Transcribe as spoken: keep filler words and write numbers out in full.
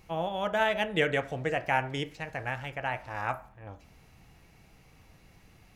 อ๋อได้งั้นเดี๋ยวเดี๋ยวผมไปจัดการบีฟช่างแต่งหน้าให้ก็ได้ครับ